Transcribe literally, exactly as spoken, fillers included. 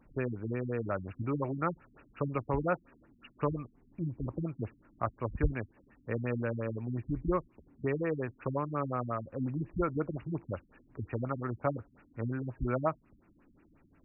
del año. Sin duda alguna, son dos obras, son importantes actuaciones en el, el municipio que son uh, el inicio de otras muchas que se van a realizar en la ciudad